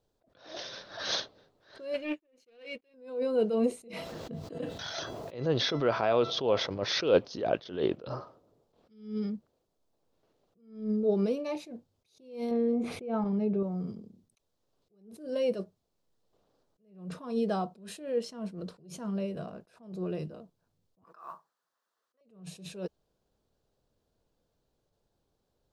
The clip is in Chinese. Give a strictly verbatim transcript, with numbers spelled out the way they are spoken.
所以就是学了一堆没有用的东西。哎，那你是不是还要做什么设计啊之类的？嗯嗯，我们应该是偏向那种文字类的那种创意的，不是像什么图像类的、创作类的广告，那种是设计。